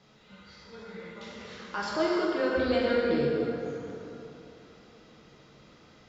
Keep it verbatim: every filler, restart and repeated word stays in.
а сколько у тебя примерно рублей